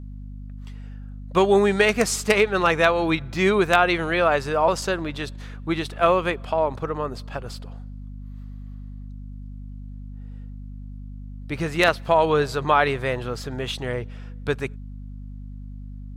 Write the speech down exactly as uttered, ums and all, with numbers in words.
But when we make a statement like that, what we do without even realizing it, all of a sudden we just we just elevate Paul and put him on this pedestal. Because yes, Paul was a mighty evangelist and missionary, but the